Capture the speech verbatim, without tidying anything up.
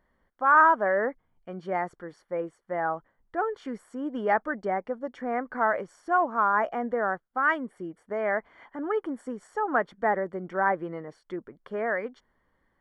"Father," and Jasper's face fell, "don't you see the upper deck of the tram car is so high, and there are fine seats there, and we can see so much better than driving in a stupid carriage?"